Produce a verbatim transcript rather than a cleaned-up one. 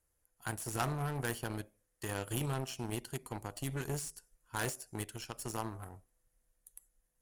Ein Zusammenhang, welcher mit der Riemannschen Metrik kompatibel ist, heißt metrischer Zusammenhang.